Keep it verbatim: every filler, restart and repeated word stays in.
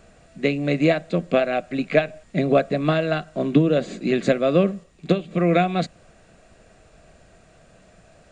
de inmediato para aplicar en Guatemala, Honduras y El Salvador dos programas